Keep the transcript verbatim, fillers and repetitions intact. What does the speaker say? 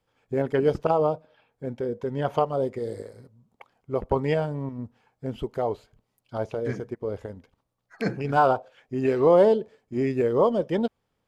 y en el que yo estaba, entre- tenía fama de que los ponían en su cauce a esa- ese tipo de gente. Y nada, y llegó él y llegó metiendo.